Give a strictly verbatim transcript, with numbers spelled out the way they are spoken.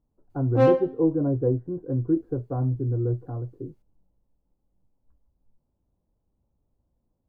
and religious organizations and groups of bands in the locality.